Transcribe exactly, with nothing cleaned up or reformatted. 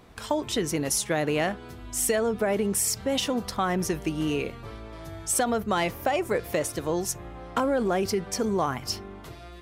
cultures in Australia celebrating special times of the year. Some of my favourite festivals are related to light.